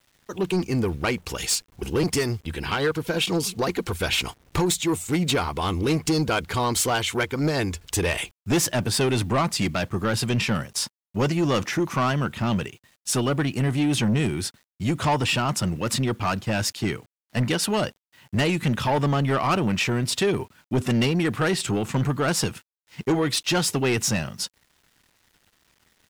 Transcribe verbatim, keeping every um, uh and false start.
Start looking in the right place. With LinkedIn, you can hire professionals like a professional. Post your free job on linkedin dot com slash recommend today. This episode is brought to you by Progressive Insurance. Whether you love true crime or comedy, celebrity interviews or news, you call the shots on what's in your podcast queue. And guess what? Now you can call them on your auto insurance too with the Name Your Price tool from Progressive. It works just the way it sounds.